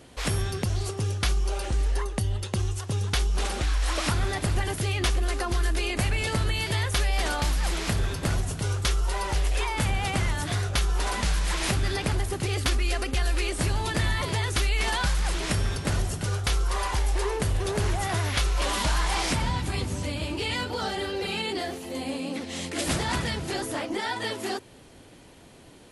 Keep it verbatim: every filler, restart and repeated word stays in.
Nothing feels like nothing feels